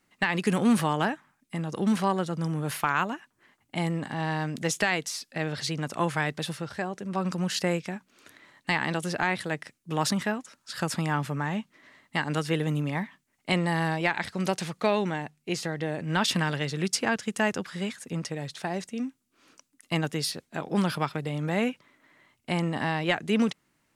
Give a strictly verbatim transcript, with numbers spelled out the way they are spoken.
Nou, en die kunnen omvallen. En dat omvallen, dat noemen we falen. En uh, destijds hebben we gezien dat de overheid best wel veel geld in banken moest steken. Nou ja, en dat is eigenlijk belastinggeld. Dat is geld van jou en van mij. Ja, en dat willen we niet meer. En uh, ja, eigenlijk om dat te voorkomen is er de Nationale Resolutieautoriteit opgericht in twintig vijftien. En dat is uh, ondergebracht bij D N B. En uh, ja, die moet